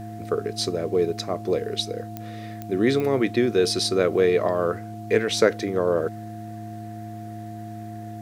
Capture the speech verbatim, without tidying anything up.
inverted, so that way the top layer is there. The reason why we do this is so that way our intersecting or our